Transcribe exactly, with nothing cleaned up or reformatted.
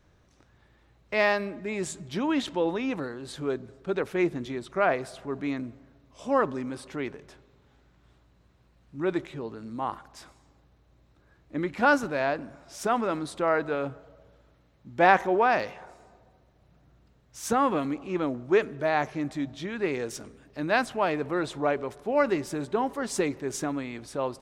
And these Jewish believers who had put their faith in Jesus Christ were being horribly mistreated, ridiculed and mocked. And because of that, some of them started to back away. Some of them even went back into Judaism. And that's why the verse right before this says, don't forsake the assembly of yourselves